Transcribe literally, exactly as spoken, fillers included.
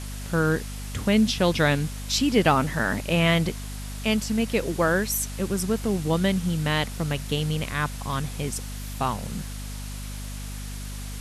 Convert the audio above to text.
her twin children, cheated on her. And and to make it worse, it was with a woman he met from a gaming app on his phone.